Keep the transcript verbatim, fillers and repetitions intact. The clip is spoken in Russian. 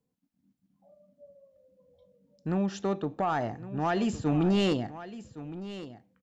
Ну что тупая? Ну Алиса умнее. Ну Алиса умнее.